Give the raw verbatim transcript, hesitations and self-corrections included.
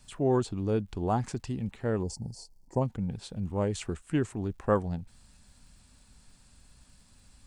These wars had led to laxity and carelessness. Drunkenness and vice were fearfully prevalent.